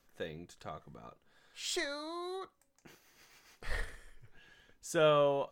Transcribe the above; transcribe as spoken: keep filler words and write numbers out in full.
thing to talk about. Shoot! So,